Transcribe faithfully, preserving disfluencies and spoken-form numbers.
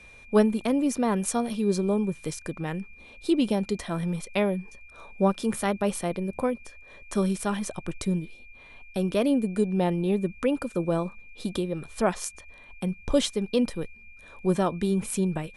When the envious man saw that he was alone with this good man, he began to tell him his errand, walking side by side in the court, till he saw his opportunity, and getting the good man near the brink of the well, he gave him a thrust, and pushed him into it, without being seen by